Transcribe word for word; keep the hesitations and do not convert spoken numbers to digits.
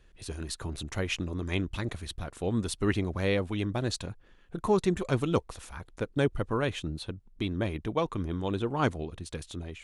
His earnest concentration on the main plank of his platform, the spiriting away of William Bannister, had caused him to overlook the fact that no preparations had been made to welcome him on his arrival at his destination.